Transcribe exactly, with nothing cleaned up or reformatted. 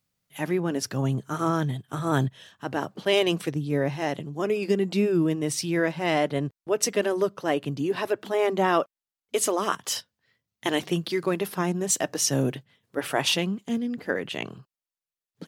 Everyone is going on and on about planning for the year ahead. And what are you going to do in this year ahead? And what's it going to look like? And do you have it planned out? It's a lot. And I think you're going to find this episode refreshing and encouraging.